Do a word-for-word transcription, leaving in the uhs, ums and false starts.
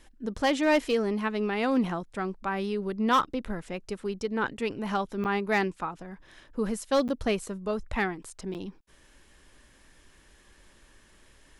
The pleasure I feel in having my own health drunk by you would not be perfect if we did not drink the health of my grandfather, who has filled the place of both parents to me.